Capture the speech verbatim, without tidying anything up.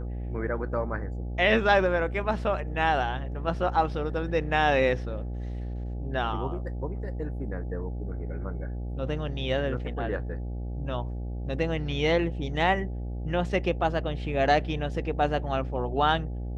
Me hubiera gustado más eso. Exacto, pero ¿qué pasó? Nada. No pasó absolutamente nada de eso. No. ¿Y vos viste, vos viste el final de Boku no Hero, el manga? No tengo ni idea del ¿No final. No, no tengo ni idea del final. No sé qué pasa con Shigaraki, no sé qué pasa con All for One.